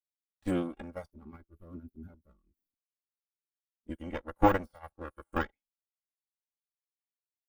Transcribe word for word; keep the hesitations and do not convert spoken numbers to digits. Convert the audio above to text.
to invest in a microphone and some headphones. You can get recording software for free.